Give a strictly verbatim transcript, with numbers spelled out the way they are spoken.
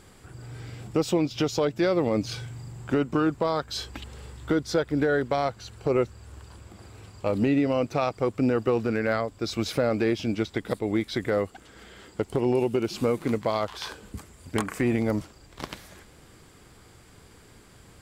This one's just like the other ones. Good brood box, good secondary box, put a, a medium on top, hoping they're building it out. This was foundation just a couple weeks ago. I put a little bit of smoke in the box, been feeding them.